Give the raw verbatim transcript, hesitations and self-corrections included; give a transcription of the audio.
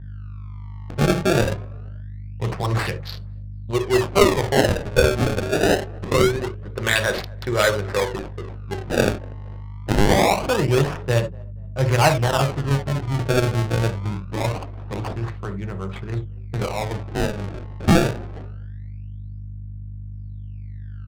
With one six. With, with the man has two Heisman trophies. I also wish that, again, I've met out positions instead of the lost coaches for university. Because all of them.